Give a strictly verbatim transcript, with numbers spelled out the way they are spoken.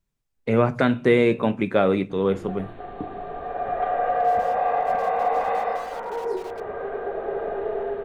Es bastante complicado y todo eso, pues.